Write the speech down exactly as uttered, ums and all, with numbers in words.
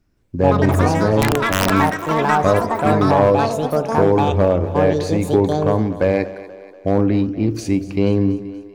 That is when her in-laws told her that she could come back only if she came